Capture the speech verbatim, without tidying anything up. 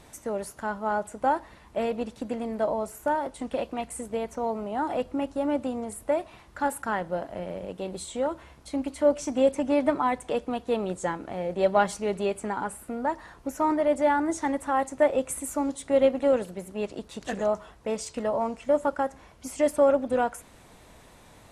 istiyoruz kahvaltıda. E, bir iki dilim de olsa, çünkü ekmeksiz diyet olmuyor. Ekmek yemediğimizde kas kaybı e, gelişiyor. Çünkü çoğu kişi diyete girdim artık ekmek yemeyeceğim e, diye başlıyor diyetine aslında. Bu son derece yanlış. Hani tartıda eksi sonuç görebiliyoruz biz, bir iki kilo, evet. beş kilo, on kilo, fakat bir süre sonra bu durak